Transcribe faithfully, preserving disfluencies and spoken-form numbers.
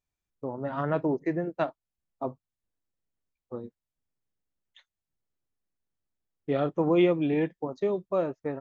तो हमें आना तो उसी दिन था। अब तो यार तो वही, अब लेट पहुंचे ऊपर, फिर